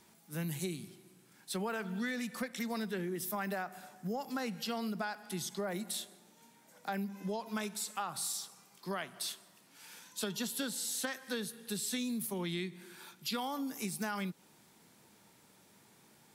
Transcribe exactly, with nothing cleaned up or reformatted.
than he. So what I really quickly want to do is find out what made John the Baptist great and what makes us great. So just to set the, the scene for you, John is now in